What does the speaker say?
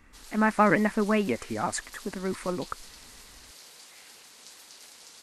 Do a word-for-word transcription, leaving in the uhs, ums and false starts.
"Am I far enough away yet?" he asked, with a rueful look.